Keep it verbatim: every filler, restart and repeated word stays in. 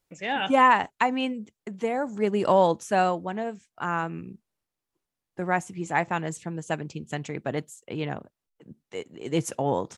Yeah. Yeah. I mean, they're really old. So one of um, the recipes I found is from the seventeenth century, but it's, you know, it, it's old.